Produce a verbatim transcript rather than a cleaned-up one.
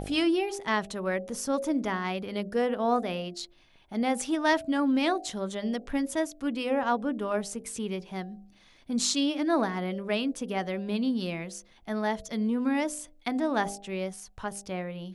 A few years afterward, the Sultan died in a good old age, and as he left no male children, the Princess Buddir al-Buddoor succeeded him, and she and Aladdin reigned together many years and left a numerous and illustrious posterity.